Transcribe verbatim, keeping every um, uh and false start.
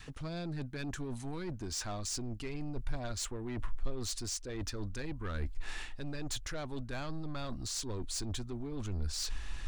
The plan had been to avoid this house and gain the pass where we proposed to stay till daybreak, and then to travel down the mountain slopes into the wilderness.